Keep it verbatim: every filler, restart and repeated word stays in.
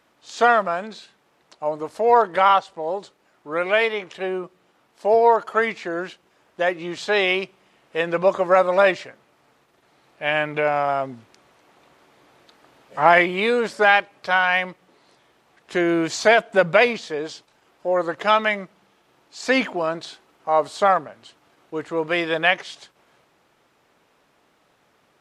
sermons on the four Gospels relating to four creatures that you see in the book of Revelation. And um, I used that time to set the basis for the coming sequence of sermons, which will be the next